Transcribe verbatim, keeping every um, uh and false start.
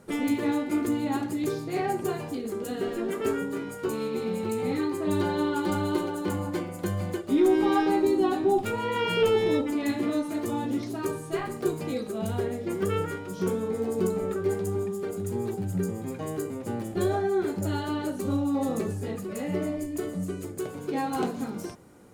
Se algum dia a tristeza quiser entrar e uma bebida por perto, porque você pode estar certo que vai chorar. Tantas você fez que ela alcançou.